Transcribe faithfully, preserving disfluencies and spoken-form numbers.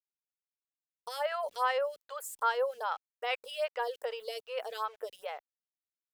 आएओ आएओ तुस आएओ ना बैठियै गल्ल करी लैह्गे अराम करियै